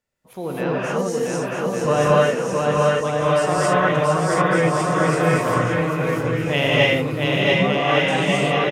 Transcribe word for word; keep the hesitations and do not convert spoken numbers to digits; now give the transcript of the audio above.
Full analysis, but, but like most sorry, sorry, and and.